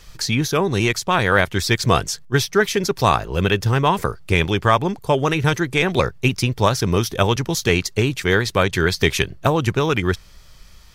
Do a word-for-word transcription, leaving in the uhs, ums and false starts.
Use only. Expire after six months. Restrictions apply. Limited time offer. Gambling problem? Call one eight hundred gambler. eighteen plus in most eligible states. Age varies by jurisdiction. Eligibility restrictions.